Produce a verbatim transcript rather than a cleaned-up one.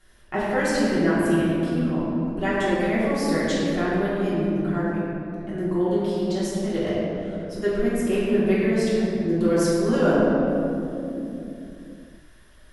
At first he could not see any keyhole, but after a careful search he found one hidden in the carving, and the golden key just fitted it. So the prince gave him a vigorous turn, and the doors flew open.